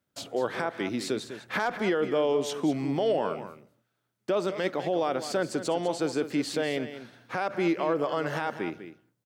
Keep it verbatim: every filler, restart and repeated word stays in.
or happy. He says, happy are those who mourn. Doesn't make a whole lot of sense. It's almost as if he's saying, happy are the unhappy.